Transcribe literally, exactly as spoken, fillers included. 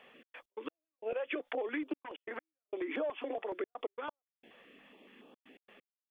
Los derechos políticos, civiles, religiosos, la propiedad privada.